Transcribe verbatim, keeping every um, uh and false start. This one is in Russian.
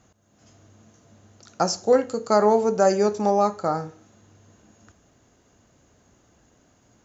а сколько корова дает молока